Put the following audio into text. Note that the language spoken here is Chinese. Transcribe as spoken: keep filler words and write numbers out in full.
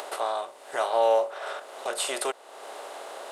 啊，然后我去做。